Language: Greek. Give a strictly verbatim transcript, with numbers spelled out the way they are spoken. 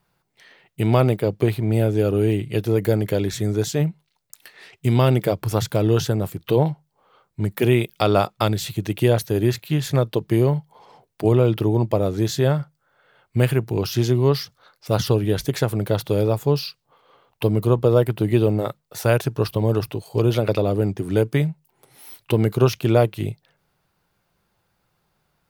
η μάνικα που έχει μία διαρροή γιατί δεν κάνει καλή σύνδεση, η μάνικα που θα σκαλώσει ένα φυτό, μικρή αλλά ανησυχητική αστερίσκη σε ένα τοπίο που όλα λειτουργούν παραδείσια, μέχρι που ο σύζυγος θα σοριαστεί ξαφνικά στο έδαφος, το μικρό παιδάκι του γείτονα θα έρθει προς το μέρος του χωρίς να καταλαβαίνει τι βλέπει, το μικρό σκυλάκι